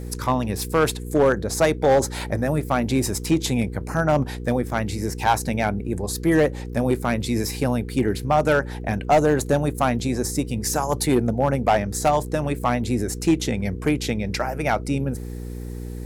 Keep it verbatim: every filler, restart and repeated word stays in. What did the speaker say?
calling his first four disciples, and then we find Jesus teaching in Capernaum, then we find Jesus casting out an evil spirit, then we find Jesus healing Peter's mother and others, then we find Jesus seeking solitude in the morning by himself, then we find Jesus teaching and preaching and driving out demons.